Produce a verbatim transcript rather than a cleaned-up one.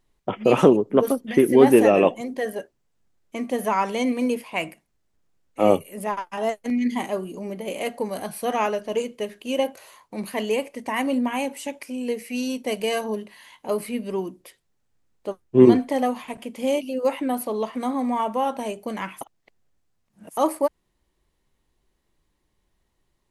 الصراحة ماشي، بص، مطلقا شيء بس مؤذي مثلا للعلاقة. انت ز... انت زعلان مني في حاجة، اه. إيه، زعلان منها قوي ومضايقاك ومأثرة على طريقة تفكيرك ومخلياك تتعامل معايا بشكل فيه تجاهل او فيه برود. طب ما امم. انت لو حكيتها لي واحنا صلحناها مع بعض هيكون احسن. اه، في